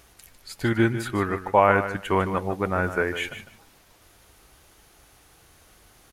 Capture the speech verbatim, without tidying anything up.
Students were required to join the organization.